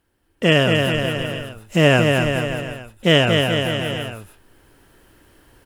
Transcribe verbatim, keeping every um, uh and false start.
Ev, ev, ev, ev, ev.